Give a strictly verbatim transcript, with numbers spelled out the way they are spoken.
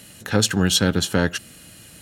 customer satisfaction